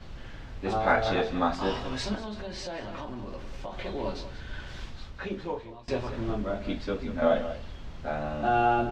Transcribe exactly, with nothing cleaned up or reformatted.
This uh, patch here is massive. Oh, there was something I was going to say and I can't remember what the fuck it was. Keep talking, I'll see if I can remember it. Keep talking, alright. Um, um,